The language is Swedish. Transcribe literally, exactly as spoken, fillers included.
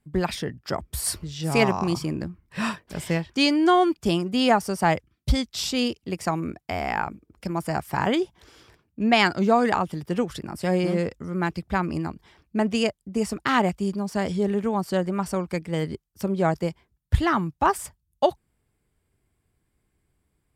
blusher drops. Ja. Ser du på min kind? Jag ser. Det är någonting, det är alltså så här peachy liksom, eh, kan man säga färg. Men, och jag har ju alltid lite rouge innan, så jag är ju mm. romantic plum innan. Men det, det som är att det är någon så här hyaluronsyra, det är massa olika grejer som gör att det plampas och